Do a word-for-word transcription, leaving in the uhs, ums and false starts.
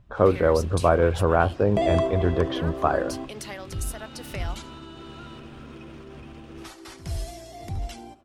Kojo and provided harassing and interdiction fire. Entitled to set up to fail.